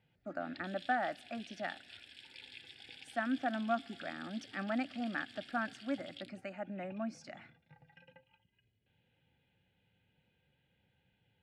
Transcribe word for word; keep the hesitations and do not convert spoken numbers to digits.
on, and the birds ate it up. Some fell on rocky ground, and when it came up, the plants withered because they had no moisture.